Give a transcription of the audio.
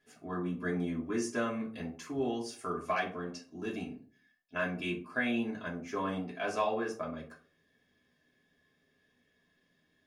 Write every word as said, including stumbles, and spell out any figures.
where we bring you wisdom and tools for vibrant living. And I'm Gabe Crane. I'm joined, as always, by my